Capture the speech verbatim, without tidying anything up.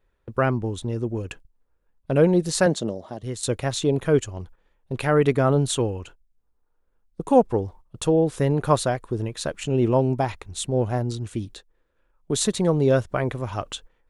the brambles near the wood, and only the sentinel had his Circassian coat on and carried a gun and sword. The corporal, a tall, thin Cossack with an exceptionally long back and small hands and feet, was sitting on the earth bank of a hut